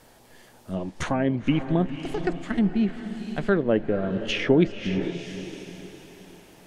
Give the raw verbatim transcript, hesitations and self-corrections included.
Um, Prime Beef Month? What the fuck is Prime Beef? I've heard of like um, Choice Beef.